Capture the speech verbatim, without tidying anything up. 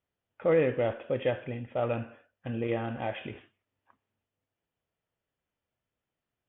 Choreographed by Jacqueline Fallon and Leanne Ashley.